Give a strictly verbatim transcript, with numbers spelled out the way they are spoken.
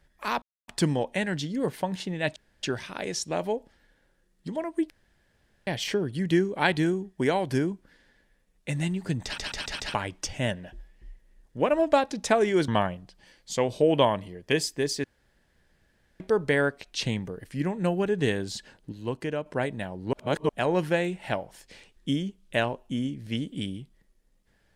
optimal energy. You are functioning at your highest level. You want to re- Yeah, sure, you do. I do. We all do. And then you can t- t- t- by ten. What I'm about to tell you is mind. So hold on here. This this is hyperbaric chamber. If you don't know what it is, look it up right now. Look, Eleve Health. E L E V E